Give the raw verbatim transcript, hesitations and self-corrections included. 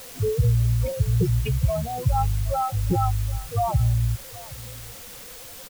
Gonna rock, rock, rock, rock.